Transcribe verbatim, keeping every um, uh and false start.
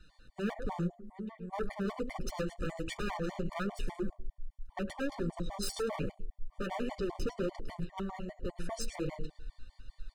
more communicative than I try to go through. I told him the whole story, what I had did to it and how I had been frustrated.